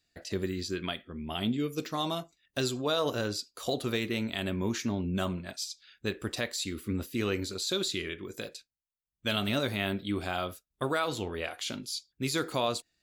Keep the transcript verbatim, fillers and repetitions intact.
activities that might remind you of the trauma, as well as cultivating an emotional numbness that protects you from the feelings associated with it. Then on the other hand, you have arousal reactions. These are caused